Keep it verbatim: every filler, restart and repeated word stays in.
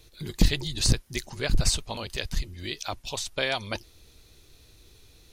Le crédit de cette découverte a cependant été attribué à Prosper Matthey.